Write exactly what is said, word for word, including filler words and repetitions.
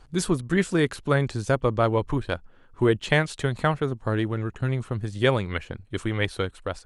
This was briefly explained to Zeppa by Wapoota, who had chanced to encounter the party when returning from his yelling mission, if we may so express it.